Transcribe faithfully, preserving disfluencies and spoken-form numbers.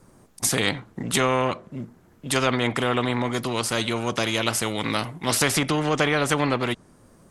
Sí, yo, yo también creo lo mismo que tú, o sea, yo votaría la segunda. No sé si tú votarías la segunda, pero